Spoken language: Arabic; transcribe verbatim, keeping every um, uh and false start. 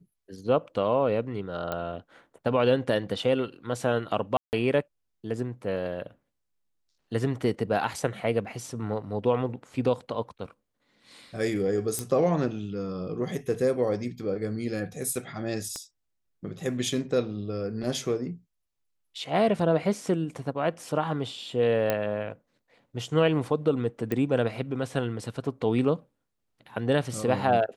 بالظبط اه يا ابني، ما التتبع ده انت انت شايل مثلا اربعة غيرك، لازم ت... لازم ت... تبقى احسن حاجة. بحس الموضوع مض- فيه ضغط اكتر. ايوه ايوه، بس طبعا ال- روح التتابع دي بتبقى جميلة، يعني بتحس بحماس. ما بتحبش انت ال- النشوة دي؟ مش عارف، انا بحس التتبعات الصراحة مش مش نوعي المفضل من التدريب. انا بحب مثلا المسافات الطويلة. عندنا في السباحة اه